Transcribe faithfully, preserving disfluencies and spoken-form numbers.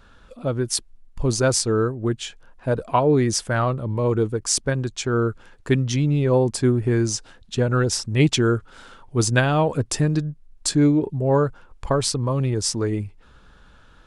of its possessor, which had always found a mode of expenditure congenial to his generous nature, was now attended to more parsimoniously.